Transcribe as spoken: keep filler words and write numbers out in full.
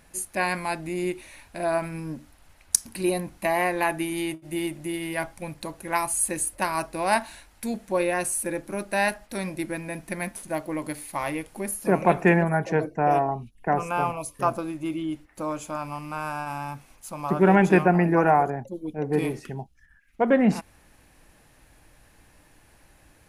sistema di ehm, clientela, di, di- di, appunto classe, stato, eh, tu puoi essere protetto indipendentemente da quello che fai e questo Se non è appartieni a una giusto perché certa non è casta, uno sì. stato di diritto, cioè non è, insomma, la legge Sicuramente è da non è uguale per migliorare, è tutti. verissimo. Va benissimo.